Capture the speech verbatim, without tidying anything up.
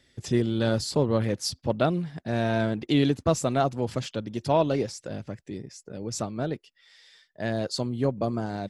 till Sårbarhetspodden. Det är ju lite passande att vår första digitala gäst är faktiskt Wissam Malik som jobbar med